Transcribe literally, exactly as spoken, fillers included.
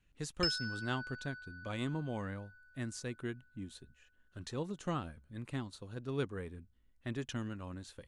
His person was now protected by immemorial and sacred usage, until the tribe and council had deliberated and determined on his fate.